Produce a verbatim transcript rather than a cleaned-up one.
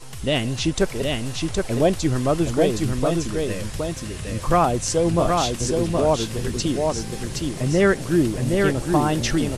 Then she took it, then she took it, and went to her mother's grave, to her mother's grave, and planted it there, and cried so much, cried so much, watered her tears, watered her tears, and there it grew, and there it grew, a fine tree.